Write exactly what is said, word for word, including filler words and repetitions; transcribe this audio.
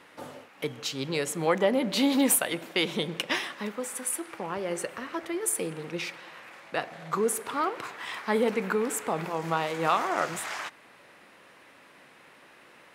A genius, more than a genius, I think. I was so surprised. How do you say in English? Uh, goosebump? I had a goosebump on my arms.